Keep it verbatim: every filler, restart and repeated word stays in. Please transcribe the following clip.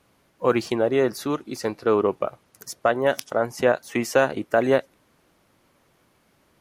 Originaria del sur y centro de Europa, España, Francia, Suiza, Italia